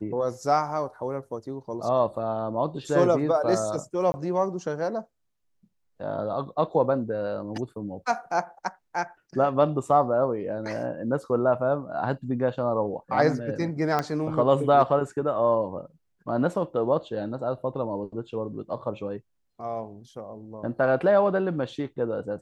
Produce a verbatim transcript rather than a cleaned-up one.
توزعها وتحولها لفواتير وخلاص كده. اه فما عدتش لاقي سولف جديد. بقى ف لسه السولف دي برضه شغاله. أق- اقوى بند موجود في الموقع. لا بند صعب قوي يعني، الناس كلها فاهم هات بيجي عشان اروح يا عايز عم. ميتين جنيه عشان امي خلاص ضايع بتولد. خالص كده اه. ما الناس ما بتقبضش يعني، الناس قعدت فتره ما قبضتش برضه، بتاخر شويه. اه ما شاء الله. انت هتلاقي هو ده اللي ممشيك كده اساسا.